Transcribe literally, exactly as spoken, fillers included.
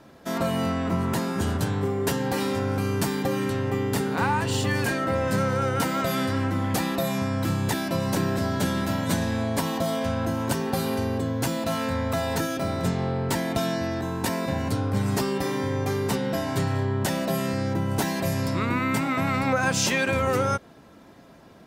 I should've run.